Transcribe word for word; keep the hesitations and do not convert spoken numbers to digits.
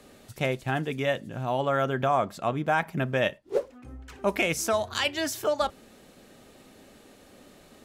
Okay, time to get all our other dogs. I'll be back in a bit. Okay, so I just filled up